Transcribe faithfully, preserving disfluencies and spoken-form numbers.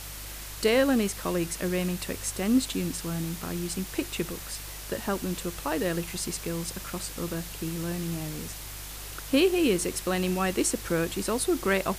Dale and his colleagues are aiming to extend students' learning by using picture books that help them to apply their literacy skills across other key learning areas. Here he is explaining why this approach is also a great opportunity